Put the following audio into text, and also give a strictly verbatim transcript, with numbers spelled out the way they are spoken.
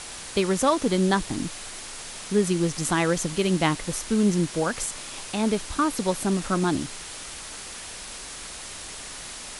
They resulted in nothing. Lizzie was desirous of getting back the spoons and forks, and if possible some of her money.